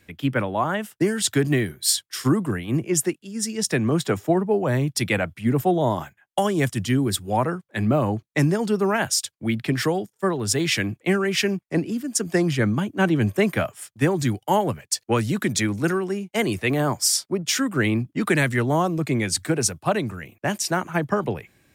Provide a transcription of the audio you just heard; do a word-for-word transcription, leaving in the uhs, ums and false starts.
To keep it alive, there's good news. TruGreen is the easiest and most affordable way to get a beautiful lawn. All you have to do is water and mow, and they'll do the rest. Weed control, fertilization, aeration, and even some things you might not even think of. They'll do all of it, while you can do literally anything else. With TruGreen, you can have your lawn looking as good as a putting green. That's not hyperbole.